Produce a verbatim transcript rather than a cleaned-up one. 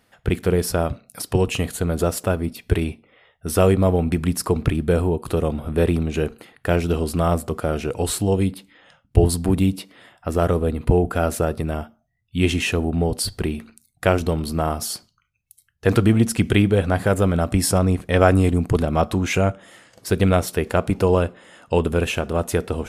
pri ktorej sa spoločne chceme zastaviť pri zaujímavom biblickom príbehu, o ktorom verím, že každého z nás dokáže osloviť, povzbudiť a zároveň poukázať na Ježišovu moc pri každom z nás. Tento biblický príbeh nachádzame napísaný v Evanjelium podľa Matúša v sedemnástej kapitole od verša dvadsiateho